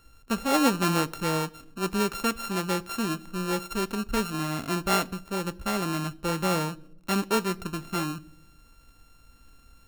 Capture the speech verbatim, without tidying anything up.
The whole of them were killed, with the exception of their chief, who was taken prisoner and brought before the Parliament of Bordeaux and ordered to be hanged.